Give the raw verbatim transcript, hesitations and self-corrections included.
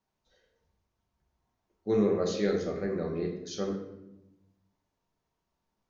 Conurbacions al Regne Unit són